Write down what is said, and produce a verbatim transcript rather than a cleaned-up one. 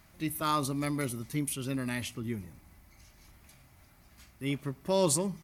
fifty thousand members of the Teamsters International Union. The proposal